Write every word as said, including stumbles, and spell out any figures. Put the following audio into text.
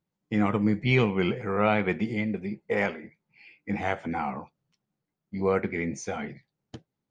An automobile will arrive at the end of the alley in half an hour. You are to get inside.